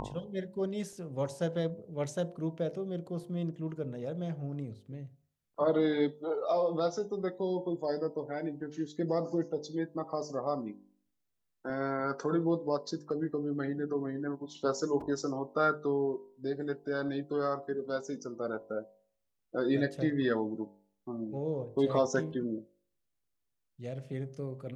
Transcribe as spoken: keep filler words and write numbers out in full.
चलो मेरे को नहीं, व्हाट्सएप है, व्हाट्सएप ग्रुप है तो मेरे को उसमें इंक्लूड करना यार, मैं हूँ नहीं उसमें। अरे अ, वैसे तो देखो कोई फायदा तो है नहीं, क्योंकि उसके बाद कोई टच में इतना खास रहा नहीं। अ, थोड़ी बहुत बातचीत कभी कभी महीने दो महीने में कुछ स्पेशल ओकेजन होता है तो देख लेते हैं, नहीं तो यार फिर वैसे ही चलता रहता है। अच्छा। इनएक्टिव ही है वो ग्रुप। हम्म। ओ कोई अच्छा, खास एक्टिव एक्टिव। नहीं। यार फिर तो कर